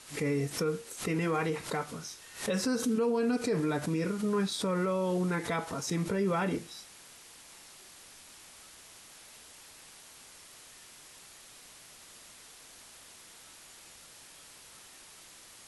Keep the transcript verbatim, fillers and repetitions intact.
Que esto tiene varias capas. Eso es lo bueno, que Black Mirror no es solo una capa, siempre hay varias.